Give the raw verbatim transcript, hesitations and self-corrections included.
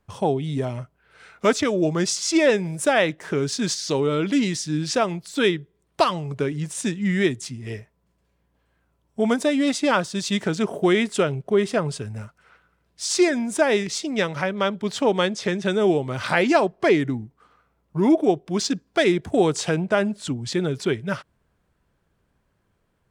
后裔啊。而且我们现在可是守了历史上最棒的一次逾越节，我们在约西亚时期可是回转归向神啊。现在信仰还蛮不错蛮虔诚的我们还要被掳，如果不是被迫承担祖先的罪，那